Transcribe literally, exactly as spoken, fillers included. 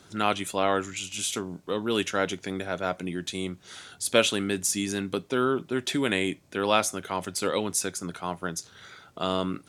Najee Flowers, which is just a, a really tragic thing to have happen to your team, especially mid-season. But they're they're two and eight. They're last in the conference. They're zero and six in the conference. Um,